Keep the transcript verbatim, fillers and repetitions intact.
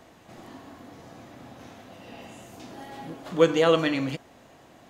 When the aluminium hit